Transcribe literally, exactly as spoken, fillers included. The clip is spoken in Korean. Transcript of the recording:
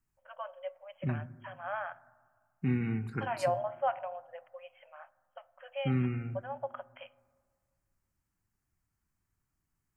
그건 눈에 보이지가 음. 않잖아. 음, 그렇지. 영어, 수학 이런 건 눈에 보이지만. 그래서 그게 음. 어려운 것 같아.